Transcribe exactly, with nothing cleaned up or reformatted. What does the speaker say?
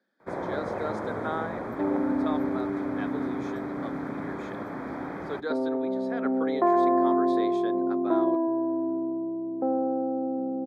It's just Dustin and I, and we're going to talk about the evolution of leadership. So Dustin, we just had a pretty interesting conversation about